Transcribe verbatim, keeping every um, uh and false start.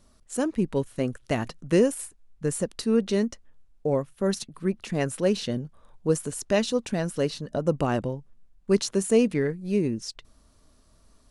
Some people think that this, the Septuagint, or First Greek translation, was the special translation of the Bible which the Savior used.